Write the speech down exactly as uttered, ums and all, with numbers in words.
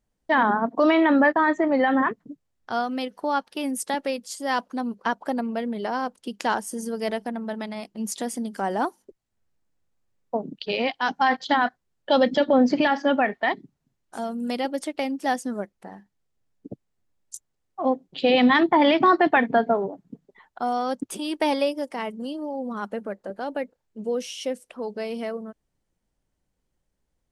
अच्छा, आपको मेरा नंबर कहाँ से मिला मैम? अ, मेरे को आपके इंस्टा पेज से आप नम, आपका नंबर मिला, आपकी क्लासेस वगैरह का नंबर मैंने इंस्टा से निकाला। ओके। अ- अच्छा, आपका बच्चा कौन सी क्लास में पढ़ता है? अ, मेरा बच्चा टेंथ क्लास में पढ़ता है। ओके मैम, पहले कहाँ पे पढ़ता था वो? अ, थी पहले एक एकेडमी, वो वहाँ पे पढ़ता था, बट वो शिफ्ट हो गए हैं उन्होंने।